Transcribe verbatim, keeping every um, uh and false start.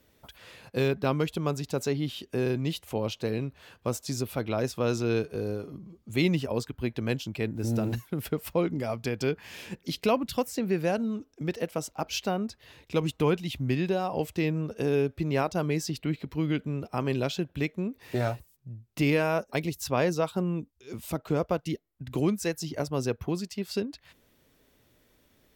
Äh, da möchte man sich tatsächlich äh, nicht vorstellen, was diese vergleichsweise äh, wenig ausgeprägte Menschenkenntnis mhm. dann für Folgen gehabt hätte. Ich glaube trotzdem, wir werden mit etwas Abstand, glaube ich, deutlich milder auf den äh, Pinata-mäßig durchgeprügelten Armin Laschet blicken, ja. der eigentlich zwei Sachen äh, verkörpert, die grundsätzlich erstmal sehr positiv sind.